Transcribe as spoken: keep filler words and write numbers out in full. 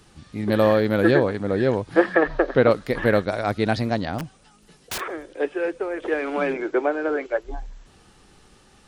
Y me lo, y me lo llevo, y me lo llevo. Pero, que, pero ¿a quién has engañado? Eso, eso me decía mi mujer, digo, qué manera de engañar.